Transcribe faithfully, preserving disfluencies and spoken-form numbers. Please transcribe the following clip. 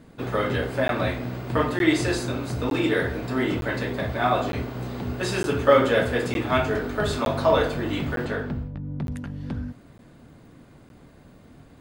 The Project family, from three D Systems, the leader in three D printing technology. This is the ProJet fifteen hundred personal color three D printer.